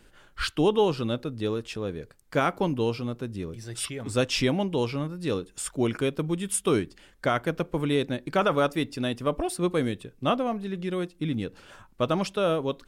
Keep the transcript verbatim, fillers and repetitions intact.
Что должен это делать человек? Как он должен это делать? И зачем? Зачем он должен это делать? Сколько это будет стоить? Как это повлияет на... И когда вы ответите на эти вопросы, вы поймете, надо вам делегировать или нет. Потому что вот